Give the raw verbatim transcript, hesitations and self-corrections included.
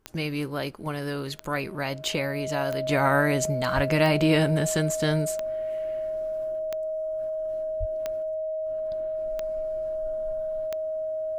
Maybe like one of those bright red cherries out of the jar is not a good idea in this instance.